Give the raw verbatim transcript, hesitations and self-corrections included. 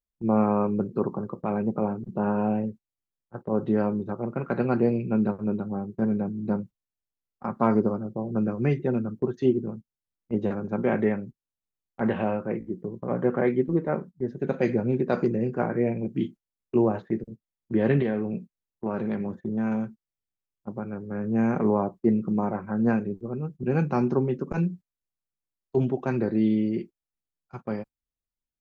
membenturkan kepalanya ke lantai, atau dia misalkan kan kadang ada yang nendang-nendang lantai, nendang-nendang apa gitu kan, atau nendang meja, nendang kursi gitu kan. Ya jangan sampai ada yang ada hal kayak gitu. Kalau ada kayak gitu kita biasa kita pegangin, kita pindahin ke area yang lebih luas gitu. Biarin dia keluarin emosinya, apa namanya, luapin kemarahannya gitu kan. Sebenarnya kan tantrum itu kan tumpukan dari apa ya?